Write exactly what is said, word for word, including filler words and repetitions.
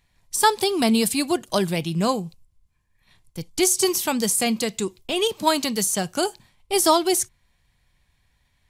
something many of you would already know. The distance from the center to any point in the circle is always